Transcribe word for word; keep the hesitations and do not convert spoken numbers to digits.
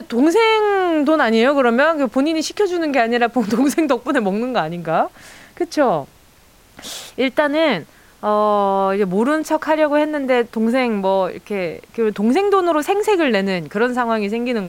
동생 돈 아니에요? 그러면 본인이 시켜주는 게 아니라 동생 덕분에 먹는 거 아닌가? 그쵸? 일단은 어, 이제 모른 척 하려고 했는데 동생 뭐 이렇게 동생 돈으로 생색을 내는 그런 상황이 생기는